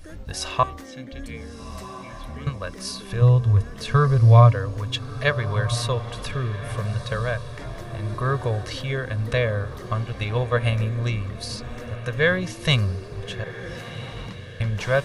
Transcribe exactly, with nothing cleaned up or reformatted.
This hot scented air leaves runlets filled with turbid water which everywhere soaked through from the terek and gurgled here and there under the overhanging leaves. But the very thing which had become dreadful